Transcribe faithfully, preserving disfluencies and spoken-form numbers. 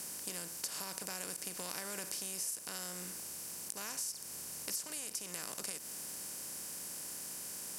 you know, talk about it with people. I wrote a piece um, last, it's twenty eighteen now, okay.